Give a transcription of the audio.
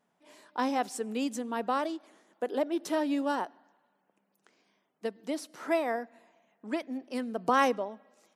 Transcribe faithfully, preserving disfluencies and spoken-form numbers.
I have some needs in my body, but let me tell you what. The, this prayer written in the Bible